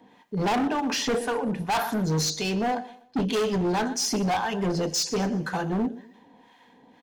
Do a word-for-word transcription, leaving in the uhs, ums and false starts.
Landungsschiffe und Waffensysteme, die gegen Landziele eingesetzt werden können,